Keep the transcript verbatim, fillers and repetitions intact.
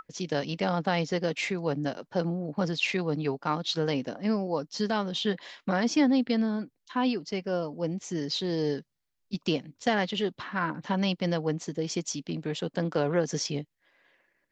记得一定要带这个驱蚊的喷雾或者驱蚊油膏之类的，因为我知道的是马来西亚那边呢，它有这个蚊子是一点，再来就是怕它那边的蚊子的一些疾病，比如说登革热这些。